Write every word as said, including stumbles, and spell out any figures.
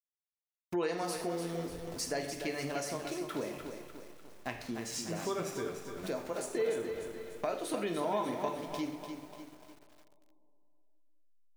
problemas com cidade pequena em relação a quem tu é aqui nessa cidade. Forasteiro. Tu é um forasteiro. Qual é o teu sobrenome? Qual que...